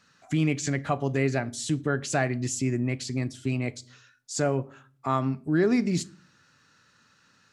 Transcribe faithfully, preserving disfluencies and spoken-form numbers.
Phoenix in a couple of days. I'm super excited to see the Knicks against Phoenix. So um, really these